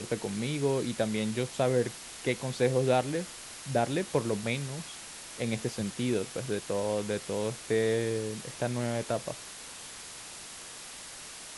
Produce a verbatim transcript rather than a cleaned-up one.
conmigo y también yo saber qué consejos darle, darle por lo menos en este sentido, pues de todo, de todo este, esta nueva etapa.